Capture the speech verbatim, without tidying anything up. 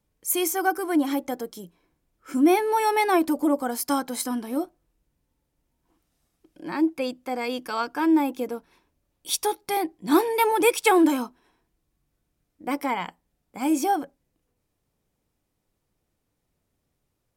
吹奏楽部に入った時、譜面も読めないところからスタートしたんだよ。なんて言ったらいいかわかんないけど、人って何でもできちゃうんだよ。だから大丈夫。